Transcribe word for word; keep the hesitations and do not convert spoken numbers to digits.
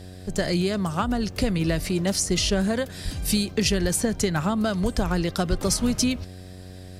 أيام عمل كاملة في نفس الشهر في جلسات عامة متعلقة بالتصويت